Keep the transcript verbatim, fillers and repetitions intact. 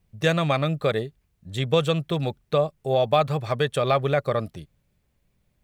ଉଦ୍ୟାନମାନଙ୍କରେ, ଜୀବଜନ୍ତୁ ମୁକ୍ତ ଓ ଅବାଧ ଭାବେ ଚଲାବୁଲା କରନ୍ତି ।